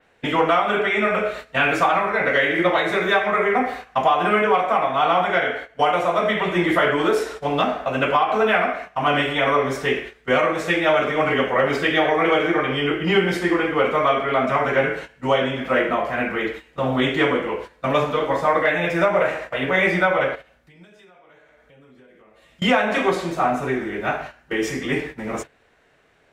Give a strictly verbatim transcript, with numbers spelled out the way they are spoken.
എനിക്ക് ഉണ്ടാകുന്ന ഒരു പെയിൻ ഉണ്ട്, ഞാനൊരു സാധനം കൊടുക്കാം, എന്റെ കയ്യിലിരിക്കുന്ന പൈസ എടുത്ത് അങ്ങോട്ട് എടുക്കണം, അപ്പൊ അതിനുവേണ്ടി വർത്താണ്. നാലാമത്തെ കാര്യം, what does other people think if I do this? ഒന്ന് അതിന്റെ പാർട്ട് തന്നെയാണ്. am I making another mistake? വേറൊരു മിസ്റ്റേക്ക് ഞാൻ വരുത്തിക്കൊണ്ടിരിക്കുക, കുറെ മിസ്റ്റേക്ക് ഞാൻ ഓൾറെഡി വരുത്തിയിട്ടുണ്ട്, ഇനി ഇനി ഒരു മിസ്റ്റേക്ക് കൂടെ എനിക്ക് വരുത്താൻ താല്പര്യമില്ല. അഞ്ചാമത്തെ കാര്യം, do I need it right now? Can it wait? നമുക്ക് വെയിറ്റ് ചെയ്യാൻ പറ്റുമോ? നമ്മളെ സംബന്ധിച്ച് കുറച്ചാളോട് കഴിഞ്ഞ ചെയ്താൽ പോരെ, പയ്യെ പയ്യെ ചെയ്താൽ പോരെ, പിന്നെ ചെയ്താൽ പോരെ എന്ന് വിചാരിക്കണം. ഈ അഞ്ച് ക്വസ്റ്റ്യൻസ് ആൻസർ ചെയ്ത് കഴിഞ്ഞാൽ ബേസിക്കലി നിങ്ങളുടെ